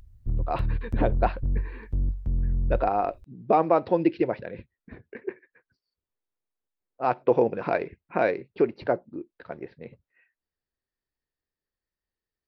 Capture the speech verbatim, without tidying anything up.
とか、なんか、なんか、バンバン飛んできてましたね。アットホームで、はい。はい。距離近くって感じですね。